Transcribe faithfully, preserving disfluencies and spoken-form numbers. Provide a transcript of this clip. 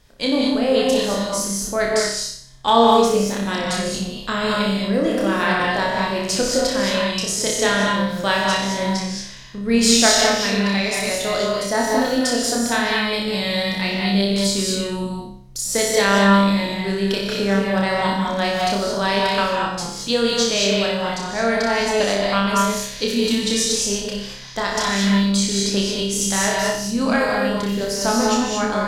in a way to help support all of these things that matter to me. I am really glad that I took the time to sit down and reflect and restructure my entire schedule. It definitely took some time, and I needed to sit down and really get clear on what I want my life to look like, how I want to feel each day, what I want to prioritize. But I promise, if you do just take that time to take these steps, you are going to feel so much more